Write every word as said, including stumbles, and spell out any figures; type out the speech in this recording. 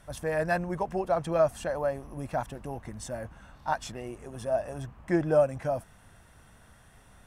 That's fair. And then we got brought down to earth straight away the week after at Dorking. So actually, it was a, it was a good learning curve.